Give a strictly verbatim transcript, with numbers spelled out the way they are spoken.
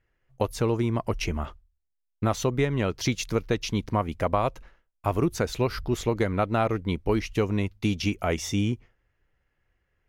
ocelovýma očima. Na sobě měl tříčtvrteční tmavý kabát a v ruce složku s logem nadnárodní pojišťovny T G I C